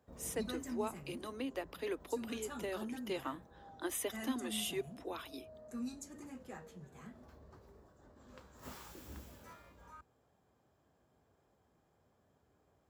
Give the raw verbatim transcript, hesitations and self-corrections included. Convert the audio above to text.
Cette voie est nommée d'après le propriétaire du terrain, un certain monsieur Poirier.